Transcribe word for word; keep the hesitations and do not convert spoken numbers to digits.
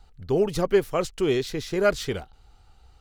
দৌড়ঝাঁপে first হয়ে সে সেরার সেরা